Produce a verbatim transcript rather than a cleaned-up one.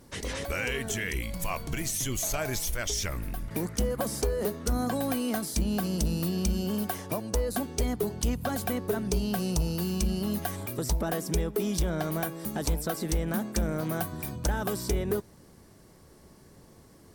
D J Fabrício Satisfaction. Por que você é tão ruim assim? Ao mesmo tempo que faz bem pra mim. Você parece meu pijama, a gente só se vê na cama. Pra você meu